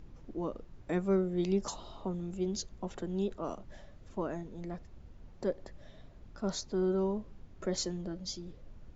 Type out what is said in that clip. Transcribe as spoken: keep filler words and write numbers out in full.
were ever really convinced of the need uh, for an elected custodial presidency.